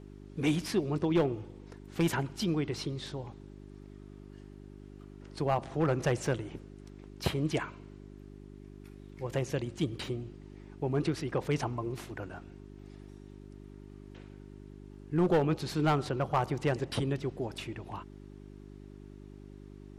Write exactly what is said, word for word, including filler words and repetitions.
每一次我们都用非常敬畏的心说：主啊，仆人在这里，请讲，我在这里静听。我们就是一个非常蒙福的人。如果我们只是让神的话就这样子听了就过去的话，